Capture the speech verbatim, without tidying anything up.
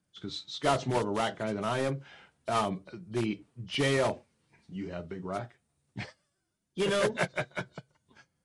because Scott's more of a rack guy than I am. Um, the jail, you have big rack? You know,